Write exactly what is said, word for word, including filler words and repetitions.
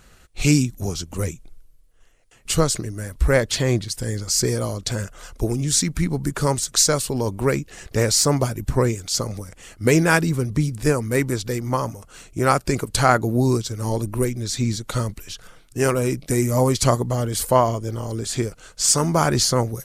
He was great. Trust me, man, prayer changes things. I say it all the time. But when you see people become successful or great, there's somebody praying somewhere. May not even be them. Maybe it's their mama. You know, I think of Tiger Woods and all the greatness he's accomplished. You know, they, they always talk about his father and all this here. Somebody somewhere